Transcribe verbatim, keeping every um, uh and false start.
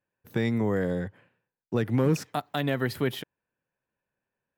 thing where like most I, I never switched